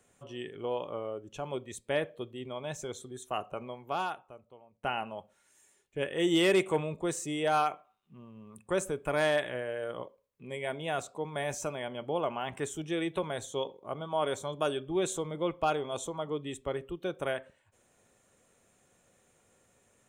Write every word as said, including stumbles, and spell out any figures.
oggi lo eh, diciamo dispetto di non essere soddisfatta non va tanto lontano, cioè, e ieri comunque sia mh, queste tre eh, nella mia scommessa, nella mia bolla, ma anche suggerito, ho messo a memoria, se non sbaglio, due somme gol pari, una somma gol dispari, tutte e tre